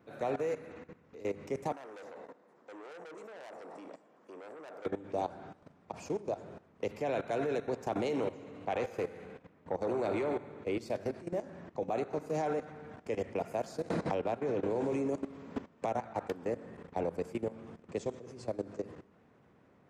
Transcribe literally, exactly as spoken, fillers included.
Alcalde, eh, ¿qué está más lejos? ¿El Nuevo Molino o Argentina? Y no es una pregunta absurda. Es que al alcalde le cuesta menos, parece, coger un avión e irse a Argentina con varios concejales que desplazarse al barrio del Nuevo Molino para atender a los vecinos, que son precisamente